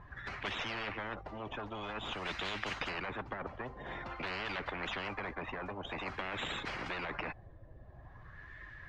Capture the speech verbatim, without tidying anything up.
pues sí deja muchas dudas, sobre todo porque él hace parte de la Comisión Intereclesial de Justicia y Paz, de la que